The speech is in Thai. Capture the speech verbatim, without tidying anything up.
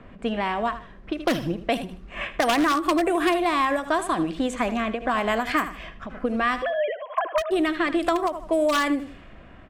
จริงแล้วอ่ะพี่เปิดไม่เป็นแต่ว่าน้องเขามาดูให้แล้วแล้วก็สอนวิธีใช้งานเรียบร้อยแล้วล่ะค่ะขอบคุณมากที่นะคะที่ต้องรบกวน